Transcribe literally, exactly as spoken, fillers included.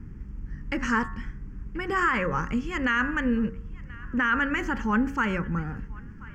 ไอ้พัดไม่ได้วะไอ้เหี้ยน้ำมันน้ำมันไม่สะท้อนไฟออกมา